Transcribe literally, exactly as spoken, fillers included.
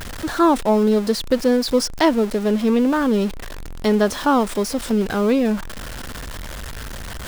and half only of this pittance was ever given him in money, and that half was often in arrear.